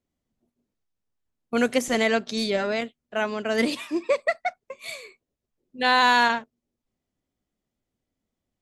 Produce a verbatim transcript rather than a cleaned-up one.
Uno que suene loquillo, a ver, Ramón Rodríguez. Nah.